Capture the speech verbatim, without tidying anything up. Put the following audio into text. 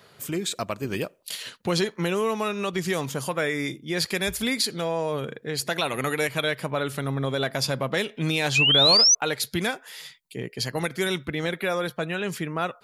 Netflix a partir de ya. Pues sí, menudo notición, C J. Y, y es que Netflix no está claro que no quiere dejar escapar el fenómeno de La Casa de Papel, ni a su creador, Alex Pina, que, que se ha convertido en el primer creador español en firmar